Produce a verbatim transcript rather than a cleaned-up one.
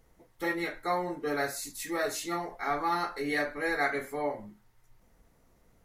Tenir compte de la situation avant et après la réforme.